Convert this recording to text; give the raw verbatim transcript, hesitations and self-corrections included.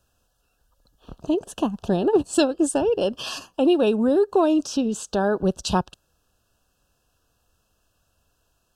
Thanks, Catherine. I'm so excited. Anyway, we're going to start with chapter